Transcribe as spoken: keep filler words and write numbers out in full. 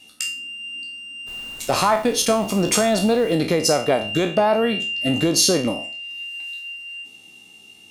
The high-pitched tone from the transmitter indicates I've got good battery and good signal.